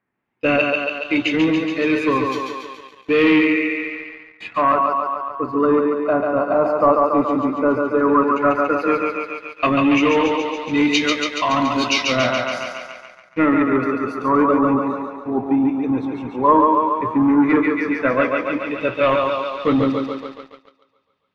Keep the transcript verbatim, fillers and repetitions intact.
that a German airsoft very shot was laid at the Ascot station because there was a trespasser of unusual nature on the tracks. I'm going to read the rest of the story. The link will be in the description below. If you're new here, please hit that like button, hit that bell for notifications.